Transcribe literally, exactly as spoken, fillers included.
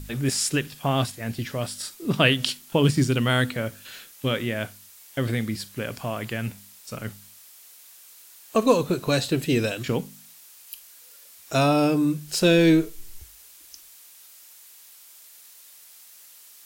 like this slipped past the antitrust like policies in America, but yeah, everything will be split apart again. So I've got a quick question for you then. Sure. Um, so